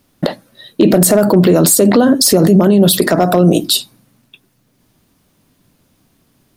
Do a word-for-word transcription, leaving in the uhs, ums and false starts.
i pensava complir el segle si el dimoni no es ficava pel mig.